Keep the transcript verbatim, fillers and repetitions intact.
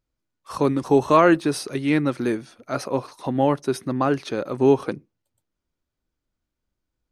Chun chomhghairdeas a dhéanamh libh as ó chomórtas na mailte a mhóchan.